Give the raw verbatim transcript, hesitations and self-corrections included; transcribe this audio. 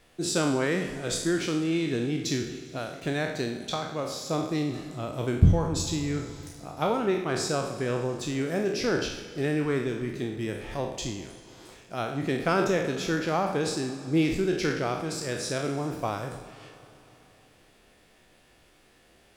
in some way, a spiritual need, a need to uh, connect and talk about something uh, of importance to you, uh, I want to make myself available to you and the church in any way that we can be of help to you. Uh, you can contact the church office, and me through the church office at seven one five,